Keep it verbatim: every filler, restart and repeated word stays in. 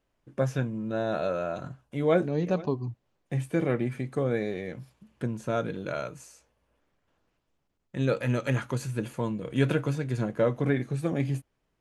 No pasa nada. Igual No, yo tampoco. es terrorífico de pensar en las, en lo- en lo- en las cosas del fondo. Y otra cosa que se me acaba de ocurrir, justo me dijiste.